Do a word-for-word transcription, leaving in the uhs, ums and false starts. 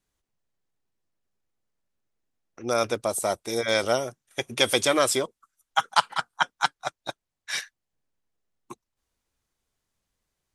Nada, te pasaste, de verdad. ¿Qué fecha nació?